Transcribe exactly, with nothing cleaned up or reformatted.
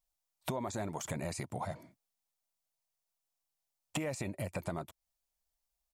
Tuomas Enbusken esipuhe. Tiesin, että tämä